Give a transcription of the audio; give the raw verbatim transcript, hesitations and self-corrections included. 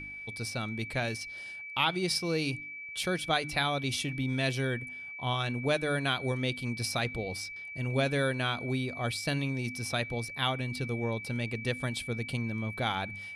to some, because obviously church vitality should be measured on whether or not we're making disciples and whether or not we are sending these disciples out into the world to make a difference for the kingdom of God.